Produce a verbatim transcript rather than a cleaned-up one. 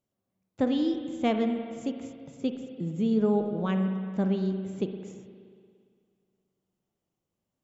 three seven six six zero one three six.